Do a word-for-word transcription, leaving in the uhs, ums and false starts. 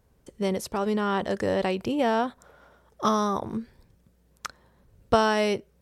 then it's probably not a good idea. Um, but